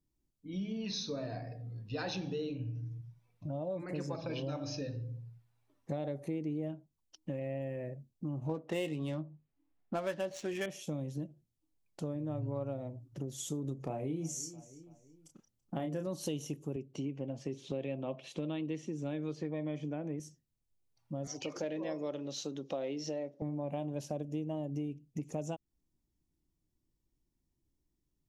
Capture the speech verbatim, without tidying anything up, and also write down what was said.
Isso, é. Viagem bem. Oh, Como é que eu coisa posso ajudar boa. você? Cara, eu queria é, um roteirinho. Na verdade, sugestões, né? Tô indo Uhum. agora pro sul do país. Ainda não sei se Curitiba, não sei se Florianópolis. Estou na indecisão e você vai me ajudar nisso. Mas eu tô querendo ir agora no sul do país é comemorar aniversário de, na- de, de casamento.